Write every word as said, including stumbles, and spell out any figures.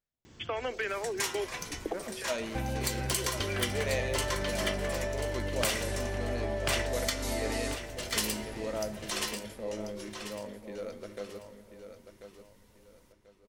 Sto non appena ho il bocco. Sai, vedere comunque qua in quartiere, quindi un raggio di, non so, uno o due chilometri da casa.